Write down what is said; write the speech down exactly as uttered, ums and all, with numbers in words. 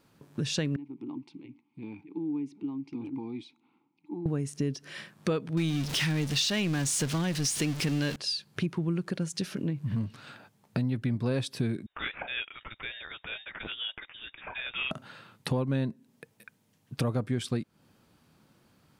The shame never belonged to me. Yeah. It always belonged to Those them. boys. Always did. But we carry the shame as survivors, thinking that people will look at us differently. Mm-hmm. And you've been blessed to torment, drug abuse, like